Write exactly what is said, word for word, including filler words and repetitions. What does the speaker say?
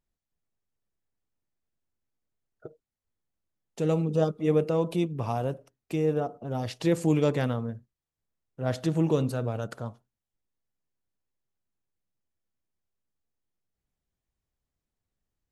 चलो मुझे आप ये बताओ कि भारत के रा, राष्ट्रीय फूल का क्या नाम है? राष्ट्रीय फूल कौन सा है भारत का?